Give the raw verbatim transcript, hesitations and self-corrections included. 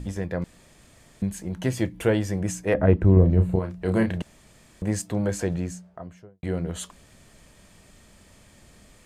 isn't a in case you're trying using this A I tool on your phone, you're going to get these two messages I'm showing you on your screen.